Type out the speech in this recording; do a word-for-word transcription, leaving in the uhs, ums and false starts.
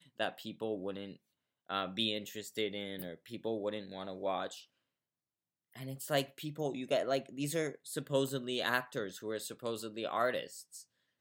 that people wouldn't uh, be interested in or people wouldn't want to watch. And it's like people, you get like, these are supposedly actors who are supposedly artists.